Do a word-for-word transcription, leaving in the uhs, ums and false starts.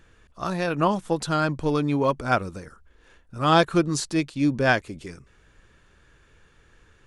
I had an awful time pulling you up out of there, and I couldn't stick you back again.